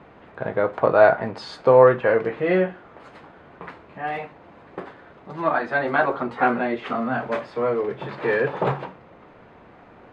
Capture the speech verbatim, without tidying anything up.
Gonna go put that in storage over here. Okay. Doesn't look like there's any metal contamination on that whatsoever, which is good.